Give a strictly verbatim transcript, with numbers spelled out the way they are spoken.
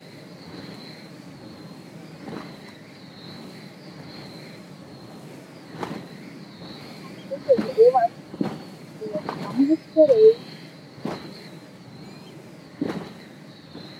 Eu acho que eu não recuperei.